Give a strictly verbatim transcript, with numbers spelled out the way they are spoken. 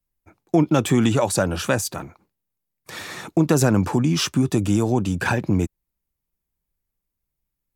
Und natürlich auch seine Schwestern. Unter seinem Pulli spürte Gero die kalten Metall